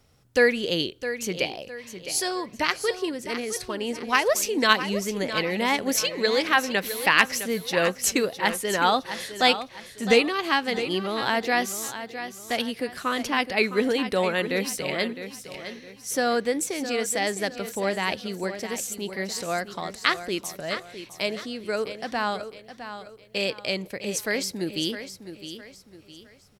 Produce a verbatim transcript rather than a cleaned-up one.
thirty-eight, thirty-eight today. today. So back so when he was in his twenties, why was he not using the internet? Was he really having to fax the joke to S N L? Like, did they not have an email address that he could contact? I really don't understand. So then Sanjita says that before that he worked at a sneaker store called Athlete's Foot, and he wrote about it in for his first movie.